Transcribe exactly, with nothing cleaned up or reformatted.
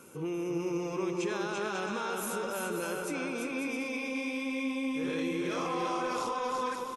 نورك مسألتي